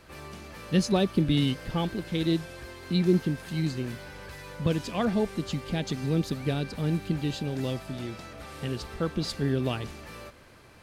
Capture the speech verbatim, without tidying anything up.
This life can be complicated, even confusing, but it's our hope that you catch a glimpse of God's unconditional love for you and His purpose for your life.